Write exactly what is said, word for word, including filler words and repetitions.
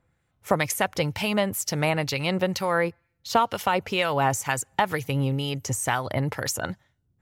From accepting payments to managing inventory, Shopify P O S has everything you need to sell in person.